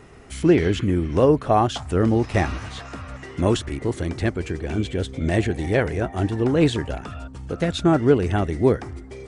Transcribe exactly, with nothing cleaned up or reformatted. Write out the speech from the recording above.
FLIR's new low-cost thermal cameras. Most people think temperature guns just measure the area under the laser dot, but that's not really how they work.